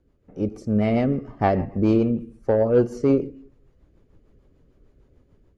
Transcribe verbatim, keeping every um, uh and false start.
its name had been falsely